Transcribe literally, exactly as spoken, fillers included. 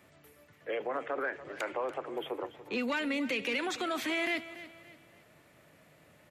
Eh, buenas tardes, encantado de estar con vosotros. Igualmente, queremos conocer